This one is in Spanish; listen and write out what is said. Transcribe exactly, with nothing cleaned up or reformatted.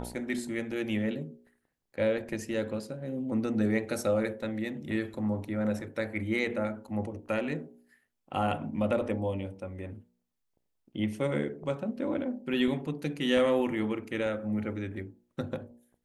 opción de ir subiendo de niveles cada vez que hacía cosas, en un mundo donde habían cazadores también, y ellos como que iban a ciertas grietas, como portales, a matar demonios también. Y fue bastante buena, pero llegó un punto en que ya me aburrió porque era muy repetitivo.